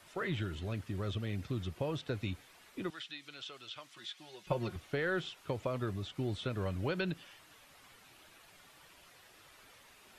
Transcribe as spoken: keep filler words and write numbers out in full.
Frazier's lengthy resume includes a post at the University of Minnesota's Humphrey School of Public Affairs, co-founder of the school's Center on Women,